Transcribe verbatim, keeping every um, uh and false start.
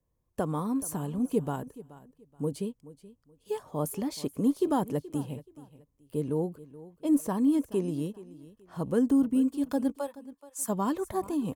تمام سالوں کے بعد مجھے یہ حوصلہ شکنی کی بات لگتی ہے کہ لوگ انسانیت کے لیے ہبل دوربین کی قدر پر سوال اٹھاتے ہیں۔